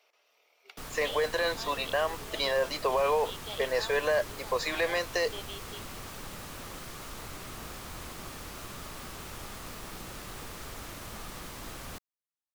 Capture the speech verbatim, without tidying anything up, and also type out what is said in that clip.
Se encuentra en Surinam, Trinidad y Tobago, Venezuela y posiblemente